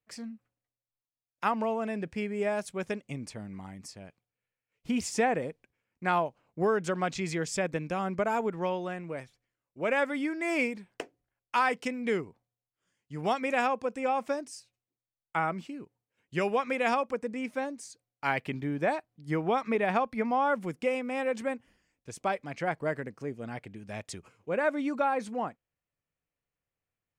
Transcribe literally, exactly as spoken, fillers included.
Jackson. I'm rolling into P B S with an intern mindset. He said it. Now, words are much easier said than done, but I would roll in with, whatever you need, I can do. You want me to help with the offense? I'm Hugh. You want me to help with the defense? I can do that. You want me to help you, Marv, with game management? Despite my track record in Cleveland, I can do that too. Whatever you guys want.